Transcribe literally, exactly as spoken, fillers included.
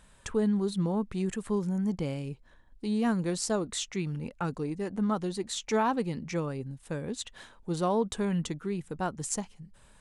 Twin was more beautiful than the day, the younger so extremely ugly that the mother's extravagant joy in the first was all turned to grief about the second.